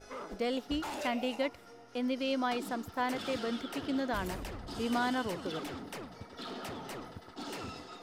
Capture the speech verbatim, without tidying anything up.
ഡൽഹി, ചണ്ഡീഗഡ് എന്നിവയുമായി സംസ്ഥാനത്തെ ബന്ധിപ്പിക്കുന്നതാണ് വിമാന റൂട്ടുകൾ.